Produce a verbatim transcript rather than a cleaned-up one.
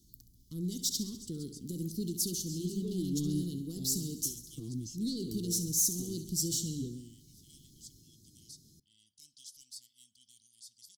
Our next chapter that included social media management and websites really put us in a solid position